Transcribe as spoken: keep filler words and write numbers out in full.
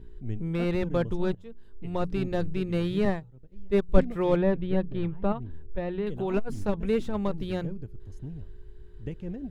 मेरे बटुए च मती नगदी नेईं ऐ ते पेट्रोलै दियां कीमतां पैह्लें कोला सभनें शा मतियां न।